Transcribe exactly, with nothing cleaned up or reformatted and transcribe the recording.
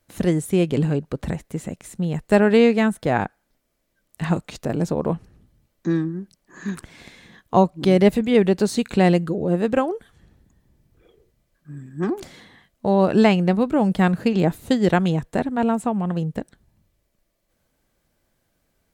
fri segelhöjd på trettiosex meter. Och det är ju ganska högt eller så då. Mm. Och det är förbjudet att cykla eller gå över bron. Mm. Och längden på bron kan skilja fyra meter mellan sommaren och vintern.